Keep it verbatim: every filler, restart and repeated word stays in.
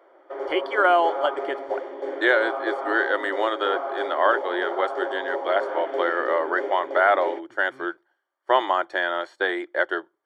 Take your L, let the kids play. Yeah, it, it's great. I mean, one of the, in the article, you have West Virginia basketball player, uh, Raekwon Battle, who transferred from Montana State after